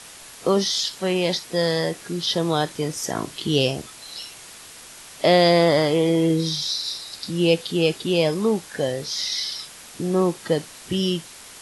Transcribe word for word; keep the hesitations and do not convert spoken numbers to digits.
hoje foi esta que me chamou a atenção, que é uh, que é que é que é Lucas no capítulo